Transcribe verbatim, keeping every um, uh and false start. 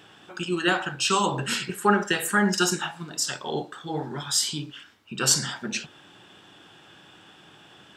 be without a job. If one of their friends doesn't have one, they say, oh, poor Ross, he, he doesn't have a job.